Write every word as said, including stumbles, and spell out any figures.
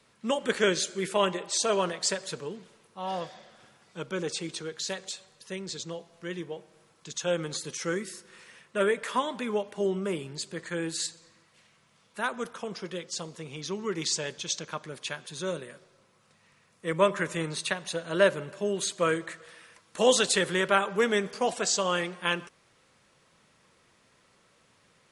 Not because we find it so unacceptable. Our ability to accept things is not really what determines the truth. No, it can't be what Paul means, because that would contradict something he's already said just a couple of chapters earlier. In First Corinthians chapter eleven, Paul spoke positively about women prophesying and